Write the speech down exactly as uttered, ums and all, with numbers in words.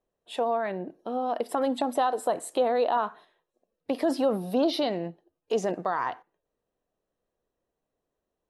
sure, and oh, if something jumps out, it's like scary, ah, because your vision isn't bright.